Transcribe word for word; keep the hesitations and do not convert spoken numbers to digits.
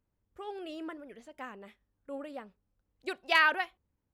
พรุ่งนี้มันวันหยุดเทศกาลนะรู้หรือยังหยุดยาวด้วย